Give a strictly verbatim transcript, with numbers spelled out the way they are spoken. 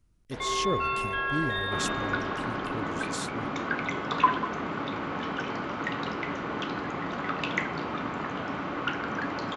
It surely can't be, I responded, three-quarters asleep.